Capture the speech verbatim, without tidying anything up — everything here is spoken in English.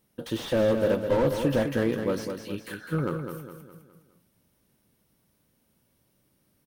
to show that a bullet's trajectory was a curve.